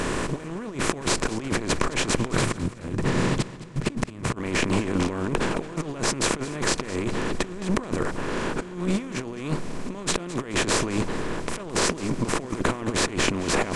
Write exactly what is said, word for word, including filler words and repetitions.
When really forced to leave his precious books for dead, he repeated the information he had learned, or the lessons for the next day, to his brother, who usually, most ungraciously, fell asleep before the conversation was half